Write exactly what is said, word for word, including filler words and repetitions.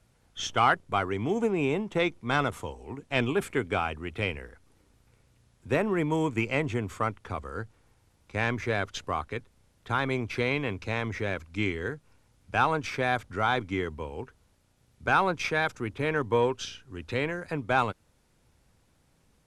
Start by removing the intake manifold and lifter guide retainer. Then remove the engine front cover, camshaft sprocket, timing chain and camshaft gear, balance shaft drive gear bolt, balance shaft retainer bolts, retainer and balance.